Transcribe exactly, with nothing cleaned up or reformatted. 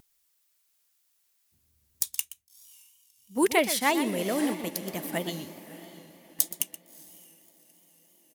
Butar shayi mai launin baƙi da fari.